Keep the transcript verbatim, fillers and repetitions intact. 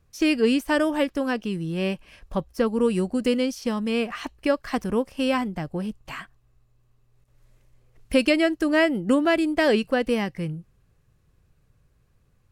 식의사로 활동하기 위해 법적으로 요구되는 시험에 합격하도록 해야 한다고 했다. 백여 년 동안 로마린다 의과대학은